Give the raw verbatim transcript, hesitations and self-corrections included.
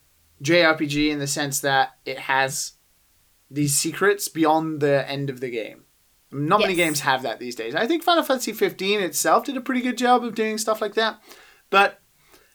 J R P G in the sense that it has these secrets beyond the end of the game. Not yes. many games have that these days. I think Final Fantasy fifteen itself did a pretty good job of doing stuff like that. But